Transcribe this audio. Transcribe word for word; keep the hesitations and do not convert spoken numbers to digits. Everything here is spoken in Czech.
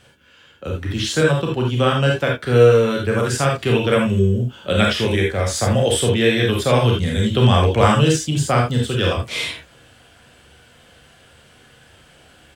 Když se na to podíváme, tak devadesát kilogramů na člověka samo o sobě je docela hodně. Není to málo. Plánuje s tím stát něco dělat?